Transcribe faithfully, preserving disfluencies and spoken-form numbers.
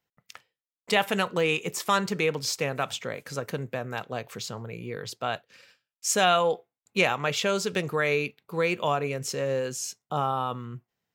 definitely, it's fun to be able to stand up straight because I couldn't bend that leg for so many years. But so, yeah, my shows have been great, great audiences. Um,